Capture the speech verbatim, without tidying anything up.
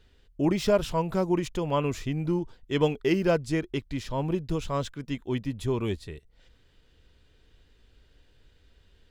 ওড়িশার সংখ্যাগরিষ্ঠ মানুষ হিন্দু এবং এই রাজ্যের একটি সমৃদ্ধ সাংস্কৃতিক ঐতিহ্যও রয়েছে।